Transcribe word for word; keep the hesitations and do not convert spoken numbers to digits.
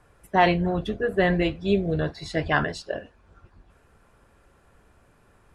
ترین موجود زندگی مونو توی شکمش داره.